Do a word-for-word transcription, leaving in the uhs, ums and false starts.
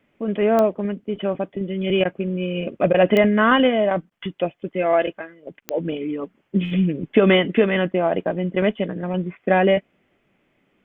Appunto, io come ti dicevo ho fatto ingegneria, quindi vabbè, la triennale era piuttosto teorica, o o meglio, più o, men- più o meno teorica, mentre invece nella magistrale